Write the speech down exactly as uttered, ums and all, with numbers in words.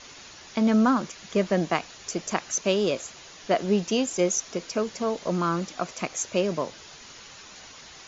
an amount given back to taxpayers that reduces the total amount of tax payable.